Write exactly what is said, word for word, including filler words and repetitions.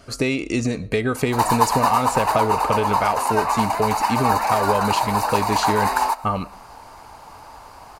State isn't bigger favorites in this one. Honestly, I probably would have put it at about fourteen points, even with how well Michigan has played this year. And um,